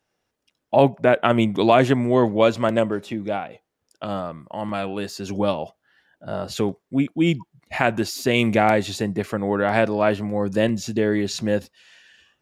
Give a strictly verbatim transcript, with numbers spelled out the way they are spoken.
all that. I mean, Elijah Moore was my number two guy um, on my list as well. Uh, so we we had the same guys, just in different order. I had Elijah Moore, then Za'Darius Smith,